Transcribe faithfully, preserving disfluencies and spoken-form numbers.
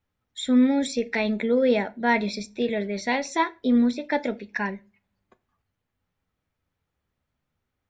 Su música incluía varios estilos de salsa y música tropical.